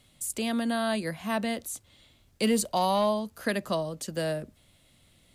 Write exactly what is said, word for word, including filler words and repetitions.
stamina, your habits. It is all critical to the